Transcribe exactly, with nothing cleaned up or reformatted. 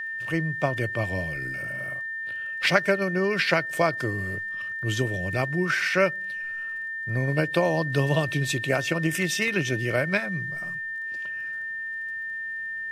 Prime par des paroles. Chacun de nous, chaque fois que nous ouvrons la bouche, nous nous mettons devant une situation difficile, je dirais même.